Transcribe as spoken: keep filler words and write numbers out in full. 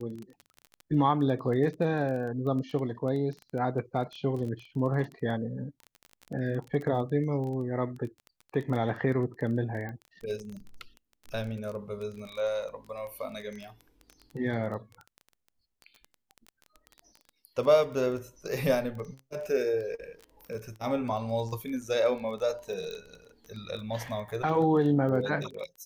والمعاملة كويسة، نظام الشغل كويس، عدد ساعات الشغل مش مرهق يعني. فكرة عظيمة، ويا رب تكمل على خير وتكملها يعني بإذن الله. آمين يا رب بإذن الله، ربنا يوفقنا جميعا يا رب. طب بت... يعني بدأت تتعامل مع الموظفين ازاي اول ما بدأت المصنع وكده؟ اول ما بدأت